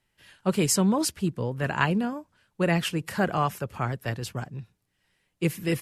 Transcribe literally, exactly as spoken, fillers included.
Okay, so most people that I know would actually cut off the part that is rotten. If, if